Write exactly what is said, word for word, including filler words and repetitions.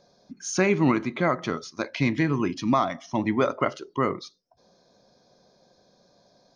savouring the characters that came vividly to mind from the well-crafted prose.